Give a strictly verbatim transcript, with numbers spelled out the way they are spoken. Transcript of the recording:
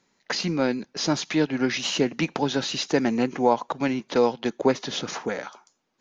Ximone s'inspire du logiciel Big Brother System and Network Monitor de Quest Software.